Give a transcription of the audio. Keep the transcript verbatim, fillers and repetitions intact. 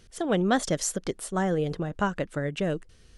Someone must have slipped it slyly into my pocket for a joke.